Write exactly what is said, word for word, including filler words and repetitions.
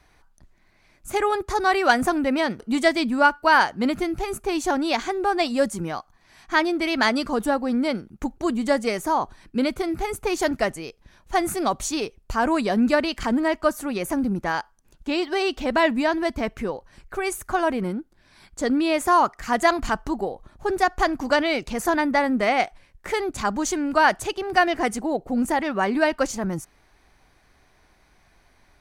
새로운 터널이 완성되면 뉴저지 뉴악과 맨해튼 펜스테이션이 한 번에 이어지며 한인들이 많이 거주하고 있는 북부 뉴저지에서 맨해튼 펜스테이션까지 환승 없이 바로 연결이 가능할 것으로 예상됩니다. 게이트웨이 개발위원회 대표 크리스 컬러리는 전미에서 가장 바쁘고 혼잡한 구간을 개선한다는데 큰 자부심과 책임감을 가지고 공사를 완료할 것이라면서